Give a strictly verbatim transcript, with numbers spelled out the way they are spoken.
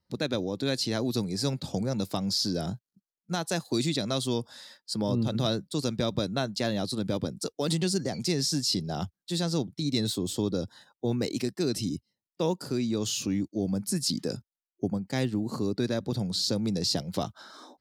不代表我对待其他物种也是用同样的方式啊。那再回去讲到说什么团团做成标本、嗯、那家人也要做成标本，这完全就是两件事情啊。就像是我们第一点所说的，我们每一个个体都可以有属于我们自己的我们该如何对待不同生命的想法。